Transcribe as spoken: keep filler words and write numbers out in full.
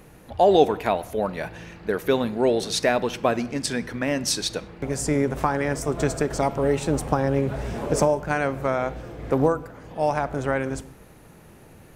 All over California, they're filling roles established by the Incident Command System. You can see the finance, logistics, operations, planning. It's all kind of, uh, the work all happens right in this